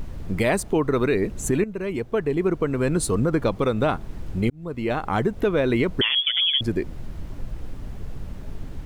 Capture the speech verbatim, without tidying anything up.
case போடுறவரு சிலிண்டரை எப்ப deliver பண்ணுவேன்னு சொன்னதுக்கு அப்புறம் தான் நிம்மதியா அடுத்த வேலையை